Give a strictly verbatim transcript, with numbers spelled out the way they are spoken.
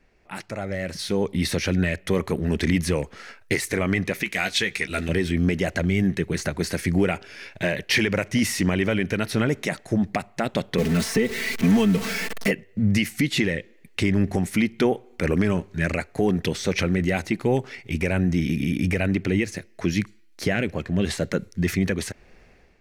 attraverso i social network, un utilizzo estremamente efficace che l'hanno reso immediatamente questa, questa figura eh, celebratissima a livello internazionale, che ha compattato attorno a sé il mondo. È difficile che in un conflitto, perlomeno nel racconto social mediatico, i grandi, i, i grandi player sia così chiaro, in qualche modo è stata definita questa